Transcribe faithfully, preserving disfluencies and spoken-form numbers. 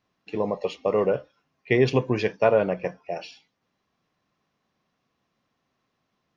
quilòmetres per hora, què és la projectada en aquest cas?